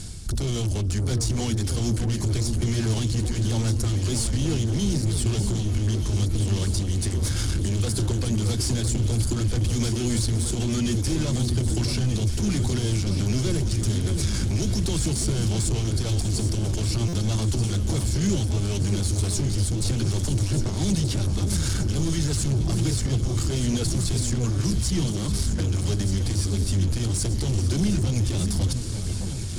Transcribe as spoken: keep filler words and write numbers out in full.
Acteurs du bâtiment et des travaux publics ont exprimé leur inquiétude hier matin. Ressuire, ils misent sur la commande publique pour maintenir leur activité. Une vaste campagne de vaccination contre le papillomavirus sera menée dès la rentrée prochaine dans tous les collèges de Nouvelle-Aquitaine. Montcoutan-sur-Sèvre sera le théâtre en septembre prochain d'un marathon de la coiffure en faveur d'une association qui soutient les enfants touchés par handicap. La mobilisation à Bressuire pour créer une association l'outil en main. Elle devrait débuter ses activités en septembre deux mille vingt-quatre.